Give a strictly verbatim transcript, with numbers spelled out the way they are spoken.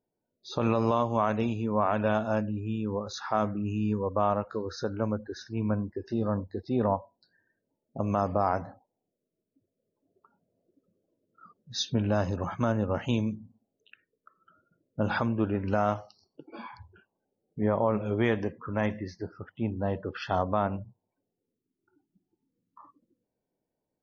सल्लल्लाहु अलैहि व अला आलिहि व अस्हाबिहि व बारक व सल्लम तस्लीमन कसीरन कसीरा अम्मा बाद। बिस्मिल्लाहिर रहमानिर रहीम। Alhamdulillah, we are all aware that tonight is the fifteenth night of Sha'ban.